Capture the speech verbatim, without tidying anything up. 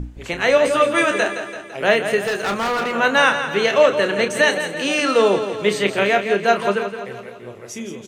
I also agree with that, right? So it says Amar Rabbi Mana v'yaot, and it makes sense. Ilu mishekarav yodal chozer.